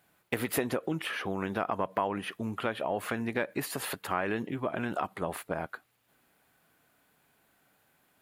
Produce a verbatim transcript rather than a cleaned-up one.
Effizienter und schonender, aber baulich ungleich aufwendiger ist das Verteilen über einen Ablaufberg.